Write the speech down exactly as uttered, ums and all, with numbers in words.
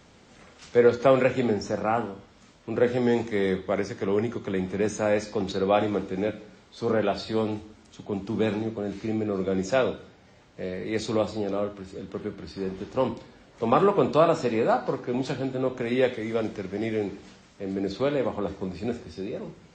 pero está un régimen cerrado, un régimen que parece que lo único que le interesa es conservar y mantener su relación, su contubernio con el crimen organizado. Eh, y eso lo ha señalado el, el propio presidente Trump. Tomarlo con toda la seriedad, porque mucha gente no creía que iba a intervenir en, en Venezuela y bajo las condiciones que se dieron.